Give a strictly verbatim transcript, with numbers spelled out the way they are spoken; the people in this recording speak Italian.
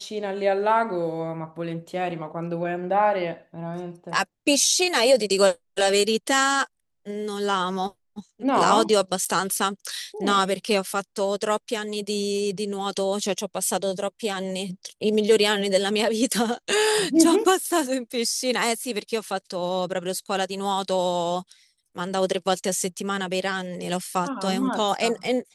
piscina lì al lago, ma volentieri, ma quando vuoi andare, veramente. A piscina, io ti dico la verità, non la amo, la No? odio abbastanza. No, Mm. perché ho fatto troppi anni di, di nuoto, cioè ci ho passato troppi anni, i migliori anni della mia vita, ci ho passato in piscina. Eh sì, perché ho fatto proprio scuola di nuoto, ma andavo tre volte a settimana per anni, l'ho Ah, fatto. È un po', è, ammazza. è-